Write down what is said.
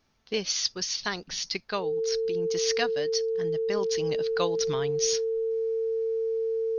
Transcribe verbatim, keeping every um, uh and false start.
This was thanks to gold being discovered and the building of gold mines.